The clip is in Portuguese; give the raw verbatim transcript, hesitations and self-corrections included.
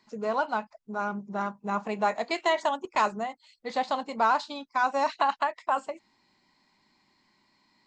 dela na, na, na, na frente da... É porque tem restaurante em casa, né? Deixa o restaurante embaixo e em casa é a casa.